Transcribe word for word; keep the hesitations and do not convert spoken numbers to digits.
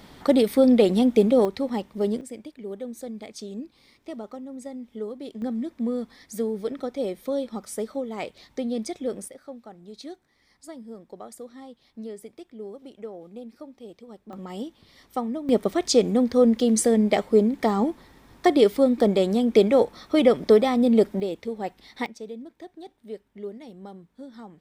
Các địa phương đẩy nhanh tiến độ thu hoạch với những diện tích lúa đông xuân đã chín. Theo bà con nông dân, lúa bị ngâm nước mưa dù vẫn có thể phơi hoặc sấy khô lại, tuy nhiên chất lượng sẽ không còn như trước. Do ảnh hưởng của bão số hai, nhiều diện tích lúa bị đổ nên không thể thu hoạch bằng máy. Phòng Nông nghiệp và Phát triển Nông thôn Kim Sơn đã khuyến cáo các địa phương cần đẩy nhanh tiến độ, huy động tối đa nhân lực để thu hoạch, hạn chế đến mức thấp nhất việc lúa nảy mầm, hư hỏng,